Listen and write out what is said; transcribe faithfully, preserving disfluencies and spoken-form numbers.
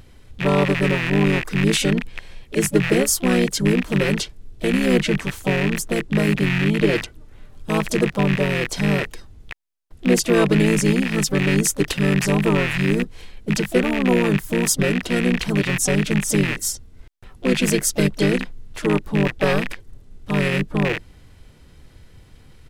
rather than a royal commission, is the best way to implement any urgent reforms that may be needed after the Bondi attack. Mister Albanese has released the terms of a review into federal law enforcement and intelligence agencies, which is expected to report back by April.